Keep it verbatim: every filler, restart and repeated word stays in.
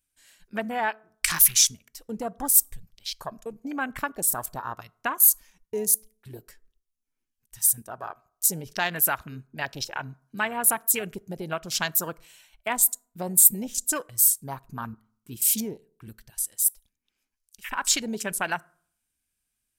Wenn der Kaffee schmeckt und der Bus pünktlich kommt und niemand krank ist auf der Arbeit, das ist Glück. Das sind aber ziemlich kleine Sachen, merke ich an. Naja, sagt sie und gibt mir den Lottoschein zurück. Erst wenn es nicht so ist, merkt man, wie viel Glück das ist. Ich verabschiede mich und verlasse